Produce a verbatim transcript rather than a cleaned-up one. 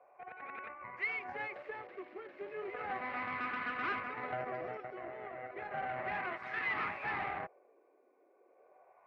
D J Self, the Prince of New York. I know the hood, the hood. Get up, get up, say it, say it.